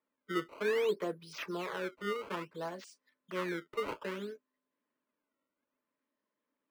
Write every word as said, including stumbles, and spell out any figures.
Le premier établissement a été mis en place dans le Peupron.